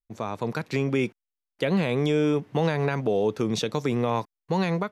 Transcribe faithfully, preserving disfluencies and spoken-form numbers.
và phong cách riêng biệt. Chẳng hạn như món ăn Nam Bộ thường sẽ có vị ngọt, món ăn Bắc